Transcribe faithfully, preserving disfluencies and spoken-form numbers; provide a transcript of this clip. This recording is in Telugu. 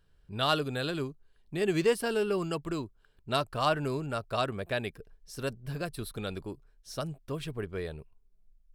నాలుగు నెలలు నేను విదేశాలలో ఉన్నప్పుడు నా కారును నా కారు మెకానిక్ శ్రద్ధగా చూస్కున్నందుకు సంతోషపడిపోయాను.